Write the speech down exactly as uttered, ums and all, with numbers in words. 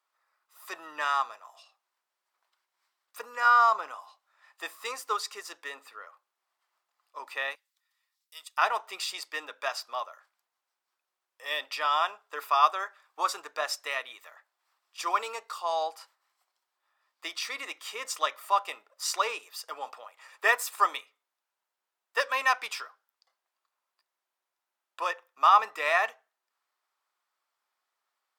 phenomenal. Phenomenal. The things those kids have been through. Okay? I don't think she's been the best mother. And John, their father, wasn't the best dad either. Joining a cult. They treated the kids like fucking slaves at one point. That's from me. That may not be true. But mom and dad,